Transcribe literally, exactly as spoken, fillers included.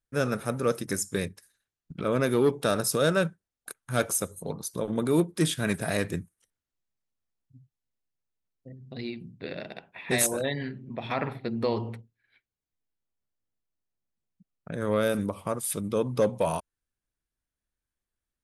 ده انا لحد دلوقتي كسبان. لو انا جاوبت على سؤالك هكسب خالص، لو ما جاوبتش هنتعادل. طيب آه، اسأل. حيوان بحرف الضاد. حيوان بحرف الضاد، ضبع.